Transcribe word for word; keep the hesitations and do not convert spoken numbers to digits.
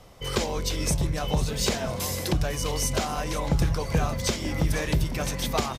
Chodzi z kim ja wozem się, tutaj zostają tylko prawdziwi. Weryfikacja trwa,